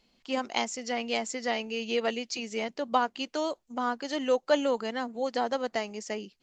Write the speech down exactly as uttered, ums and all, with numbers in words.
कि हम ऐसे जाएंगे ऐसे जाएंगे, ये वाली चीजें हैं, तो बाकी तो वहां के जो लोकल लोग हैं ना वो ज्यादा बताएंगे सही।